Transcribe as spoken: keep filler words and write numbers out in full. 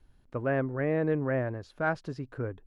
The lamb ran and ran as fast as he could.